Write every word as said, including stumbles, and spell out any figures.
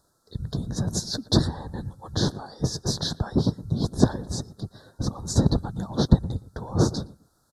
Im Gegensatz zu Tränen und Schweiß ist Speichel nicht salzig, sonst hätte man ja auch ständig Durst.